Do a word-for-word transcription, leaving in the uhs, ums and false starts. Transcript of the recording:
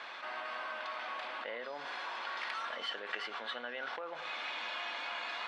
Pero ahí se ve que sí funciona bien el juego.